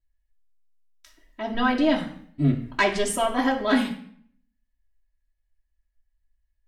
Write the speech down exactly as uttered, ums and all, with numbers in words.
I have no idea. Hmm. I just saw the headline.